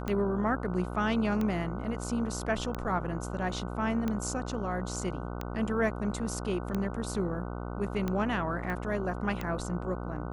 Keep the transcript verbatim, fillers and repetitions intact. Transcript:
They were remarkably fine young men, and it seemed a special providence that I should find them in such a large city, and direct them to escape from their pursuer within one hour after I left my house in Brooklyn.